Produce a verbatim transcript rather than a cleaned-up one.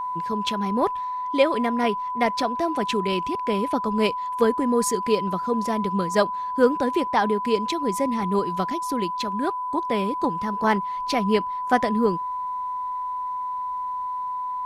không hai mốt. Lễ hội năm nay đặt trọng tâm vào chủ đề thiết kế và công nghệ với quy mô sự kiện và không gian được mở rộng, hướng tới việc tạo điều kiện cho người dân Hà Nội và khách du lịch trong nước, quốc tế cùng tham quan, trải nghiệm và tận hưởng